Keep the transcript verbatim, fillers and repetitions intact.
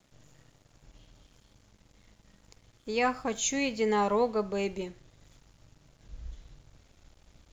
я хочу единорога беби